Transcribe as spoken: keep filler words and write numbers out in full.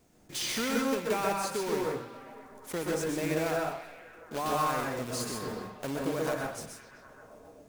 truth of God's story for this made-up lie of a story. And look at what happens.